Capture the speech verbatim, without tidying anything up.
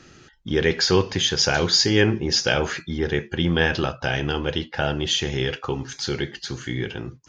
Ihr exotisches Aussehen ist auf ihre primär lateinamerikanische Herkunft zurückzuführen.